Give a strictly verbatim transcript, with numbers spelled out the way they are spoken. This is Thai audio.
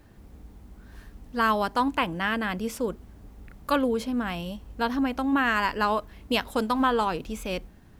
เราอะต้องแต่งหน้านานที่สุดก็รู้ใช่ไหมแล้วทำไมต้องมาล่ะแล้วเนี่ยคนต้องมารออยู่ที่เซต